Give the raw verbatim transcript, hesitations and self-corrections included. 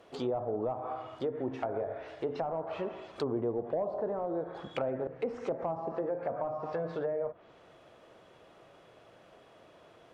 किया होगा, ये पूछा गया है। ये चार ऑप्शन, तो वीडियो को पॉज करें और ट्राई करें। इस कैपेसिटर का कैपेसिटेंस हो जाएगा